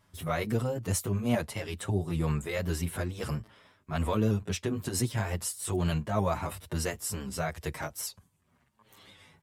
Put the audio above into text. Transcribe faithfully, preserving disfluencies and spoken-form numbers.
Ich weigere, desto mehr Territorium werde sie verlieren. Man wolle bestimmte Sicherheitszonen dauerhaft besetzen, sagte Katz.